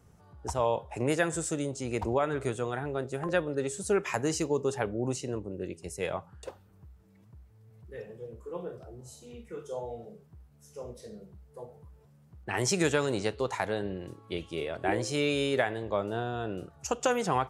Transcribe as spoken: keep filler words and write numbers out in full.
그래서 백내장 수술인지 이게 노안을 교정을 한 건지 환자분들이 수술을 받으시고도 잘 모르시는 분들이 계세요. 네, 원장님 그러면 난시 교정 수정체는 어떤 건가요? 난시 교정은 이제 또 다른 얘기예요. 난시라는 거는 초점이 정확히